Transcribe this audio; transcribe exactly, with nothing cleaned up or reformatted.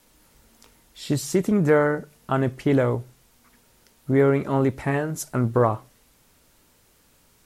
She's sitting there on a pillow, wearing only pants and bra.